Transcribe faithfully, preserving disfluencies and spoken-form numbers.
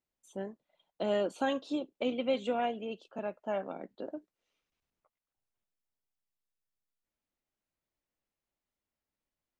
Sin. Eee, sanki Ellie ve Joel diye iki karakter vardı.